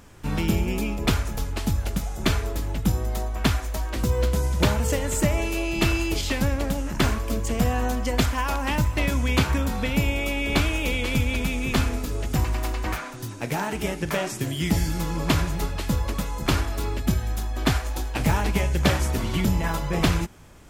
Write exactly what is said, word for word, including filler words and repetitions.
Get the best of you. I gotta get the best of you now, babe.